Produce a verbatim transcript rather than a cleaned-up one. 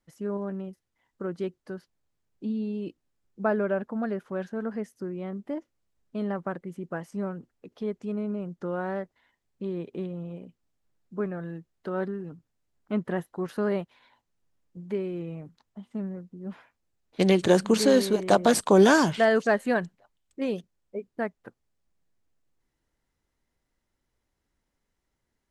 acciones, proyectos y valorar como el esfuerzo de los estudiantes en la participación que tienen en toda, eh, eh, bueno, el- todo el, el transcurso de, de, ay, se me olvidó, En el transcurso de su etapa de escolar. la educación. Sí, exacto.